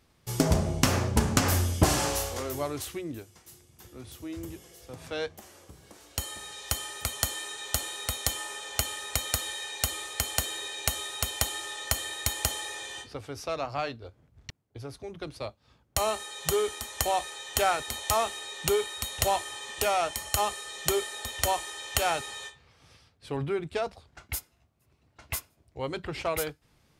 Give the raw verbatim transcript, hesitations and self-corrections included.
On va voir le swing. Le swing, ça fait... Ça fait ça, la ride. Et ça se compte comme ça. un, deux, trois, quatre. un, deux, trois, quatre. un, deux, trois, quatre. Sur le deux et le quatre, on va mettre le charlet.